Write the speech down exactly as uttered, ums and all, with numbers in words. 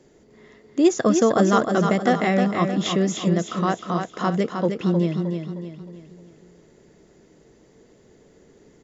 This also allowed a better airing of issues in the court of public opinion.